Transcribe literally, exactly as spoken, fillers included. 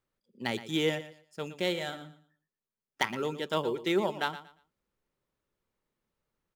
này kia, xong cái, ơ, tặng luôn cho tô hủ tiếu hôm đó.